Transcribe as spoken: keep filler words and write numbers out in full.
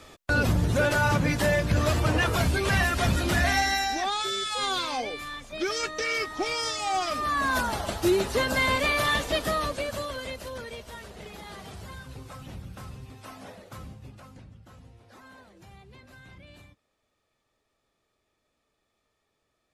जरा भी देख अपने बस में बस में ब्यूटीफुल पीछे मेरे आशिकों की पूरी पूरी कंट्री